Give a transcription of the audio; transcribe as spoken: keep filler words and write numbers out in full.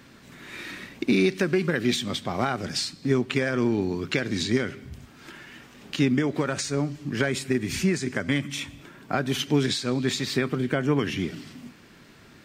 E também, em brevíssimas palavras, eu quero, quero dizer que meu coração já esteve fisicamente à disposição desse centro de cardiologia.